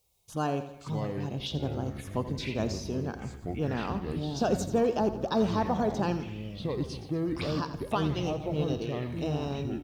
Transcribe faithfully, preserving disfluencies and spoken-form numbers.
It's like, oh my God, I should have like spoken to you guys sooner, you know? Yeah. So it's very, I, I have a hard time So it's very ha- finding a community and